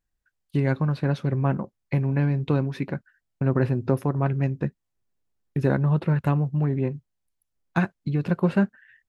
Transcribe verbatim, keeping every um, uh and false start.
Llegué a conocer a su hermano en un evento de música. Me lo presentó formalmente. Literal, nosotros estábamos muy bien. Ah, y otra cosa